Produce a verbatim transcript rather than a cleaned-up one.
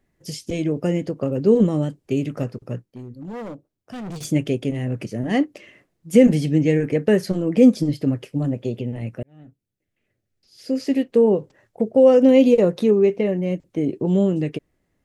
しているお金とかがどう回っているかとかっていうのも管理しなきゃいけないわけじゃない。全部自分でやるわけ。やっぱりその現地の人巻き込まなきゃいけないから。そうすると、ここのエリアは木を植えたよねって思うんだけど、